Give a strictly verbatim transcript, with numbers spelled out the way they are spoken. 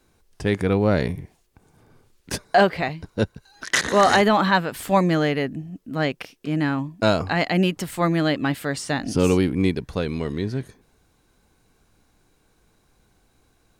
Take it away. Okay. Well, I don't have it formulated, like, you know. Oh. I, I need to formulate my first sentence. So do we need to play more music?